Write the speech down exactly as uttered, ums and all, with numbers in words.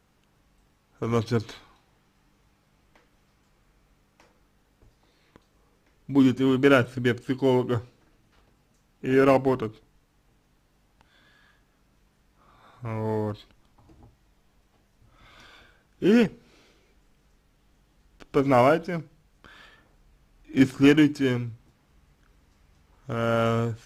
Значит, будете выбирать себе психолога и работать. Вот. И познавайте, исследуйте э,